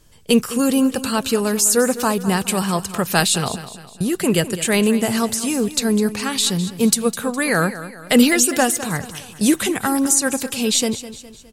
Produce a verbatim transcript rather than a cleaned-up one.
including the popular Certified Natural Health Professional. You can get the training that helps you turn your passion into a career. And here's the best part. You can earn the certification